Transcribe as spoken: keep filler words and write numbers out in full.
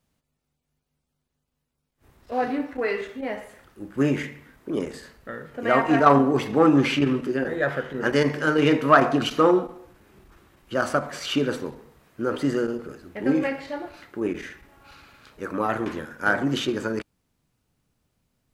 Olha, e o poejo, conhece? O poejo? Conhece. É. E, dá, e dá um gosto bom e um cheiro muito grande. Quando a gente vai que eles estão, já sabe que se cheira-se logo. Não precisa de coisa. Então poejo, como é que chama? Poejo. É como a arruda. A arruda chega-se